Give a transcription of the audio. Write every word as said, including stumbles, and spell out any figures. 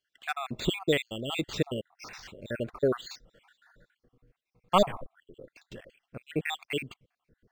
on TuneIn, on iTunes, and of course, iHeartRadio today. And we have a